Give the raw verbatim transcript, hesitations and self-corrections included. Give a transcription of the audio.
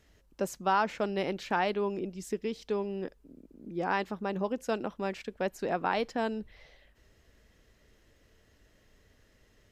das war schon eine Entscheidung in diese Richtung, ja, einfach meinen Horizont noch mal ein Stück weit zu erweitern.